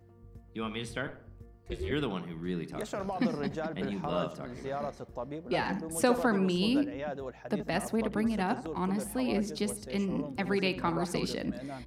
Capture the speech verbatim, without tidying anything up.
You want me to start? Because you're the one who really talks about this, and you love talking about this. Yeah, so for me, the best way to bring it up, honestly, is just in everyday conversation.